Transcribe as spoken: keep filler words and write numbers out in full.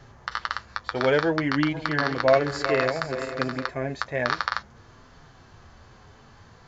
So whatever we read here on the bottom scale, it's going to be times ten.